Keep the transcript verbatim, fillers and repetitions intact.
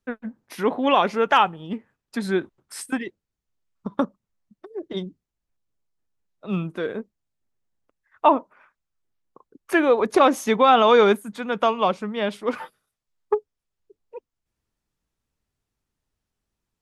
直呼老师的大名，就是私底，嗯嗯，对。哦，这个我叫习惯了。我有一次真的当着老师面说，